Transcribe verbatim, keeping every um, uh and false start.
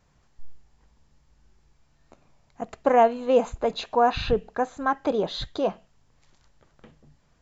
отправь весточку ошибка смотрешки